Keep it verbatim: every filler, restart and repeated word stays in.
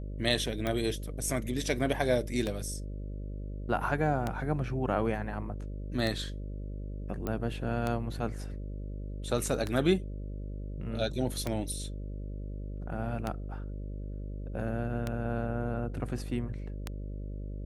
ماشي اجنبي قشطه، بس ما تجيبليش اجنبي حاجه تقيله بس. لا، حاجة حاجة مشهورة أوي يعني عامة. ماشي. يلا يا باشا، مسلسل. مسلسل اجنبي. مم. جيم اوف ثرونز. آه لا. آه ترافيس فيميل.